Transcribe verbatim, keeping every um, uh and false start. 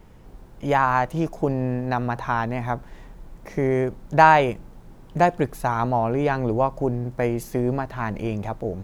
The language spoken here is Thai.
ยาที่คุณนำมาทานเนี่ยครับคือได้ได้ปรึกษาหมอหรือยังหรือว่าคุณไปซื้อมาทานเองครับผม